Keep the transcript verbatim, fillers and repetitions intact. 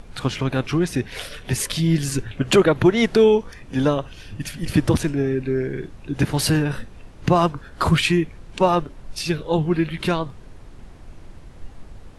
Quand je le regarde jouer, c'est les skills, le Joga Bonito, il est là, il, il fait danser le, le, le défenseur, bam, crochet, bam, tire, enroulé lucarne.